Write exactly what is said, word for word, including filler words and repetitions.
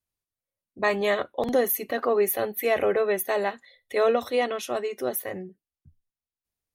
Baina, ondo hezitako bizantziar oro bezala, teologian oso aditua zen.